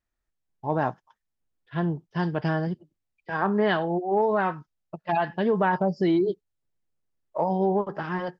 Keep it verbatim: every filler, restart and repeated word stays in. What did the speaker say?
เพราะแบบท่านท่านประธานาธิบดีทรัมป์เนี่ยโอ้โหแบบประกาศนโยบายภาษีโอ้โหตายแล้ว